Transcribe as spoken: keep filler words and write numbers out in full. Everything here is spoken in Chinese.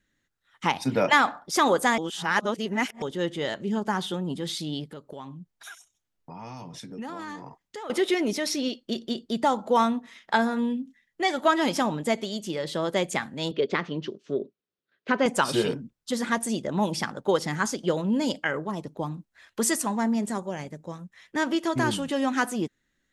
嗨，是的。那像我在啥都是，那我就会觉得 Vito 大叔你就是一个光。哇，我是个光哦。对，我就觉得你就是一一一一道光。嗯，那个光就很像我们在第一集的时候在讲那个家庭主妇，她在找寻就是她自己的梦想的过程，她是由内而外的光，不是从外面照过来的光。那 Vito 大叔就用他自己